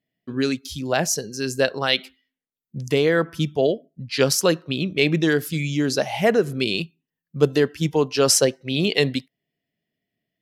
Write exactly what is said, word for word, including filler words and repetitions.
really key lessons is that like they're people just like me. Maybe they're a few years ahead of me, but they're people just like me. And because